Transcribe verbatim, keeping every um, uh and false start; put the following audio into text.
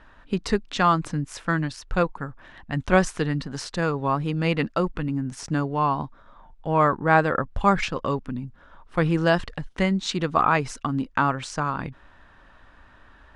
He took Johnson's furnace poker and thrust it into the stove while he made an opening in the snow wall, or rather a partial opening, for he left a thin sheet of ice on the outer side.